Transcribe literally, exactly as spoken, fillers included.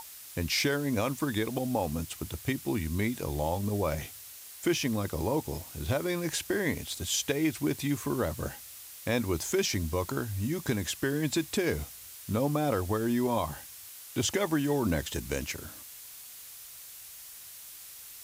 and sharing unforgettable moments with the people you meet along the way. Fishing like a local is having an experience that stays with you forever. And with Fishing Booker, you can experience it too, no matter where you are. Discover your next adventure.